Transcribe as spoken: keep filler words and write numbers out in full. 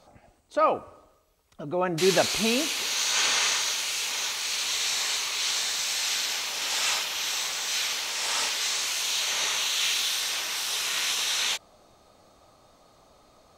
So I'll go and do the pink.